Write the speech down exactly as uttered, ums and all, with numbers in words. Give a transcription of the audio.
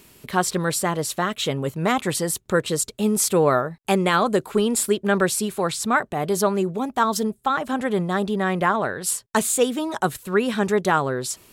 Customer satisfaction with mattresses purchased in-store. And now the Queen Sleep Number C four Smart Bed is only one thousand five hundred ninety-nine dollars, a saving of three hundred dollars.